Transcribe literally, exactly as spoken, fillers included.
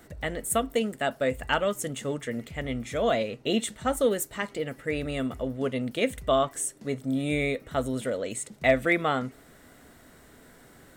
and it's something that both adults and children can enjoy. Each puzzle is packed in a premium wooden gift box with new puzzles released every month.